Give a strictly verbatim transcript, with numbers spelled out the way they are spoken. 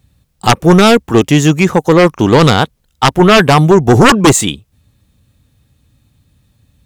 আপোনাৰ প্ৰতিযোগীসকলৰ তুলনাত আপোনাৰ দামবোৰ বহুত বেছি।